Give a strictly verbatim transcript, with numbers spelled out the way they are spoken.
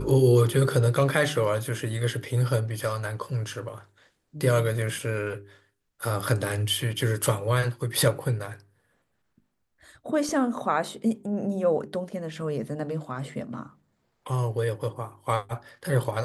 我我觉得可能刚开始玩就是一个是平衡比较难控制吧，第二个就是呃很难去就是转弯会比较困难。会像滑雪，你你你有冬天的时候也在那边滑雪吗？哦，我也会滑滑，但是滑